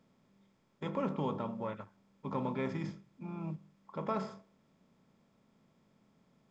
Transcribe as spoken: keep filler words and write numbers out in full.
Después no estuvo tan bueno. Fue como que decís, "Mm, capaz